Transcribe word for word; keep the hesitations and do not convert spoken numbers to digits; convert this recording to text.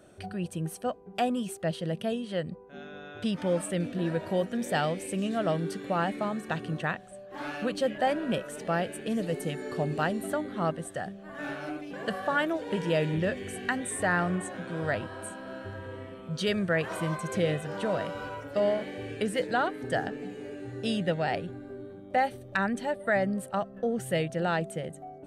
greetings for any special occasion. People simply record themselves singing along to Choir Farm's backing tracks, which are then mixed by its innovative Combine Song Harvester. The final video looks and sounds great. Jim breaks into tears of joy, or is it laughter? Either way, Beth and her friends are also delighted,